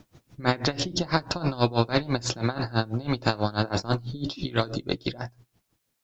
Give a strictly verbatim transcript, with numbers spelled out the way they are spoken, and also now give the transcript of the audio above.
مدرکی که حتی ناباوری مثل من هم نمیتواند از آن هیچ ایرادی بگیرد.